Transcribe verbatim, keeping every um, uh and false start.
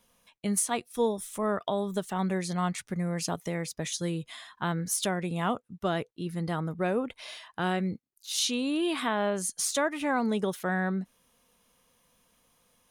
insightful for all of the founders and entrepreneurs out there, especially um, starting out, but even down the road. Um, she has started her own legal firm